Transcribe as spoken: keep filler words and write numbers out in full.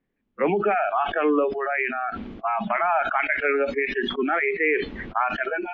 ప్రముఖ రాష్ట్రాలలో కూడా ఈయన బడా కాంట్రాక్టర్ గా పేరు తెచ్చుకున్నారు. అయితే ఆ తెలంగాణ